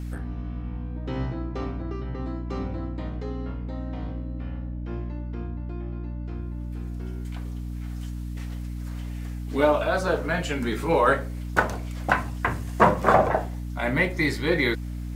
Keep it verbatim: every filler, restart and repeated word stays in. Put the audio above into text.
Well, as I've mentioned before, I make these videos